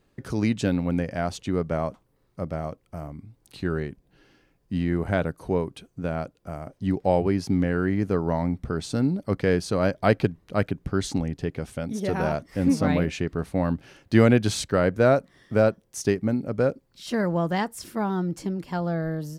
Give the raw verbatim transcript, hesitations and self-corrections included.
Collegian, when they asked you about about um, Curate, you had a quote that uh, you always marry the wrong person. Okay, so I, I could I could personally take offense yeah. to that in some right. way, shape, or form. Do you want to describe that that statement a bit? Sure. Well, that's from Tim Keller's